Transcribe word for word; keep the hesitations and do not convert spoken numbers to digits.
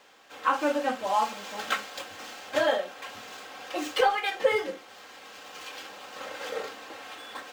I'll probably gonna fall off or something. Ugh. It's covered in poop.